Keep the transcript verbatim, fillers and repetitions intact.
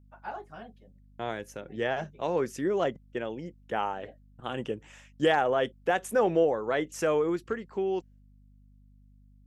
I like Heineken. All right, so yeah. Oh, so you're like an elite guy, Heineken. Yeah, like that's no more, right? So it was pretty cool